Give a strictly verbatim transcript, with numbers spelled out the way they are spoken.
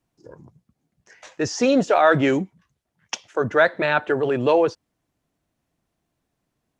This seems to argue for direct map to really lowest